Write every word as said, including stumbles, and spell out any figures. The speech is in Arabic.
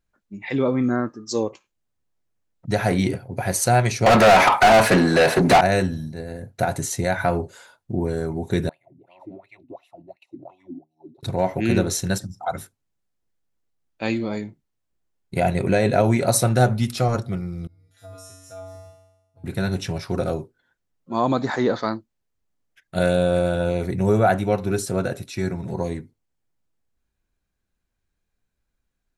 حلو قوي انها تتزار. دي حقيقة، وبحسها مش واخدة حقها في ال- في الدعاية ال- بتاعت السياحة و- و- وكده، تروح وكده، امم. بس الناس مش عارفة. ايوه ايوه. يعني قليل قوي اصلا، دهب دي اتشهرت من قبل كده، ما كانتش مشهورة قوي. ما اه ما دي حقيقة فعلا. آه في نويبع دي برضو لسه بدأت تتشهر من قريب.